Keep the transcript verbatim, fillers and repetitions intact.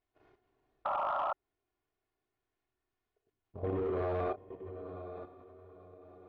Allora,